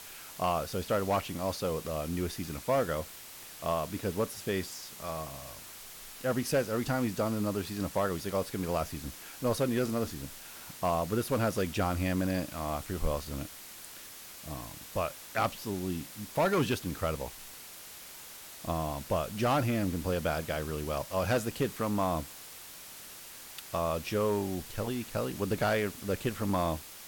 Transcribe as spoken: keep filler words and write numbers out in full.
Uh, so I started watching also the newest season of Fargo, uh, because what's his face? Uh, every says every time he's done another season of Fargo, he's like, "Oh, it's gonna be the last season." And all of a sudden, he does another season. Uh, but this one has like John Hamm in it. Uh, I forget who else is in it. Um, but absolutely, Fargo is just incredible. Uh, but John Hamm can play a bad guy really well. Oh, it has the kid from uh, uh, Joe Kelly. Kelly, with the guy, the kid from uh,